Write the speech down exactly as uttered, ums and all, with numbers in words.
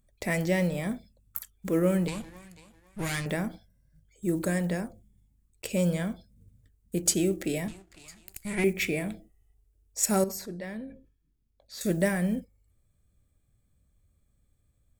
Tanzania, Burundi, Rwanda, Uganda, Kenya, Ethiopia, Eritrea, South Sudan, Sudan,